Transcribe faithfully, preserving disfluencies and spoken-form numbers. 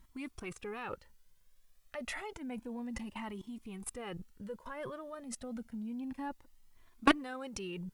we had placed her out. I tried to make the woman take Hattie Heaphy instead, the quiet little one who stole the communion cup. But no, indeed.